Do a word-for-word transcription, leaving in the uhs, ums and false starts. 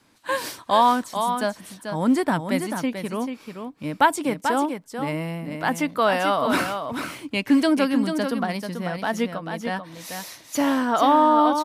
어, 진짜, 어, 진짜 언제 다 빼지? 언제 칠 킬로그램? 칠 킬로그램? 예, 빠지겠죠? 네, 빠지겠죠? 네, 네, 빠질 거예요. 빠질 거예요. 예, 긍정적인, 네, 긍정적인 문자 좀 많이 주세요. 많이 빠질, 주세요. 겁니다. 빠질 겁니다. 자, 자 어, 어